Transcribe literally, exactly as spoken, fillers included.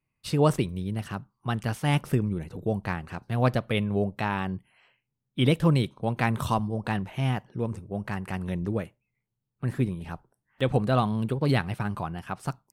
เชื่อว่าสิ่งนี้นะครับมันจะแทรกซึมอยู่ในทุกวงการครับไม่ว่าจะเป็นวงการอิเล็กทรอนิกส์วงการคอมวงการแพทย์รวมถึงวงการการเงินด้วยมันคืออย่างนี้ครับเดี๋ยวผมจะลองยกตัวอย่างให้ฟังก่อนนะครับสัก